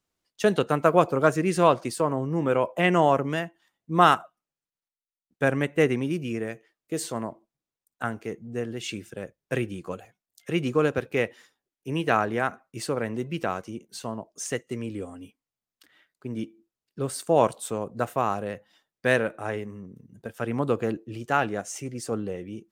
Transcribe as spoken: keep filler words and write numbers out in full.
centottantaquattro casi risolti sono un numero enorme, ma permettetemi di dire che sono anche delle cifre ridicole. Ridicole perché in Italia i sovraindebitati sono sette milioni. Quindi lo sforzo da fare per, ehm, per fare in modo che l'Italia si risollevi